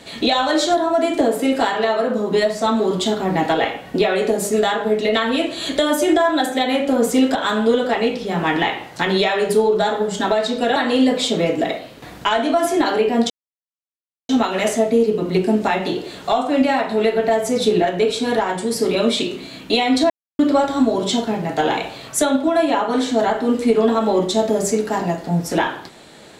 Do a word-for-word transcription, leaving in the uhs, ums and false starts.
यावल शहरामध्ये तहसील कार्यालयावर भव्य असा मोर्चा काढण्यात आलाय। यावेळी तहसीलदार भेटले नाहीत। तहसीलदार नसल्याने तहसील आंदोलकांनी ठिय्या मांडलाय आणि यावेळी जोरदार घोषणाबाजी करत आणि लक्ष वेधलंय। आदिवासी नागरिकांच्या मागण्यासाठी Republican party of India Athawale गटाचे जिल्हाध्यक्ष राजू सूर्यवंशी यांच्या नेतृत्वात हा मोर्चा काढण्यात आलाय। संपूर्ण यावल शहरातून फिरून हा मोर्चा तहसील कार्यालयात पोहोचला।